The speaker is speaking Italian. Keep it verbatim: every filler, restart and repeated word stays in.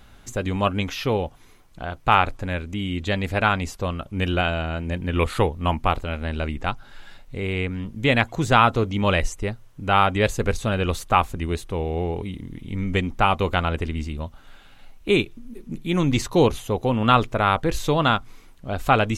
di un morning show, eh, partner di Jennifer Aniston nel, ne, nello show, non partner nella vita, e viene accusato di molestie da diverse persone dello staff di questo inventato canale televisivo, e in un discorso con un'altra persona eh, fa la,